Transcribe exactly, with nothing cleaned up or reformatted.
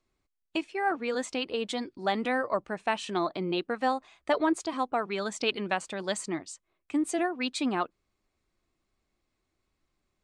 If you're a real estate agent, lender, or professional in Naperville that wants to help our real estate investor listeners, consider reaching out